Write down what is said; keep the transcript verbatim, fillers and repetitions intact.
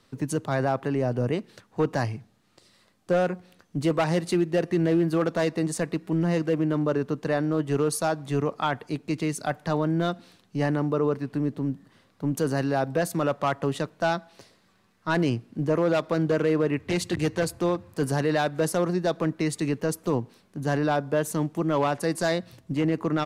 पद्धतीचा फायदा आपल्याला याद्वारे होत आहे। तर जे बाहेरचे विद्यार्थी नवीन जोडत आहेत त्यांच्यासाठी पुन्हा एकदा मी नंबर देतो, त्र्याण्णव झिरो सात झिरो आठ एक्केचाळीस अठ्ठावन्न या नंबरवरती तुम्ही तुम तुमचा झालेला अभ्यास मला पाठवू शकता। आणि दररोज आपण दर रविवारी टेस्ट घेत असतो, तर झालेल्या अभ्यासावरतीच आपण टेस्ट घेत असतो। तर झालेला अभ्यास संपूर्ण वाचायचा आहे जेणेकरून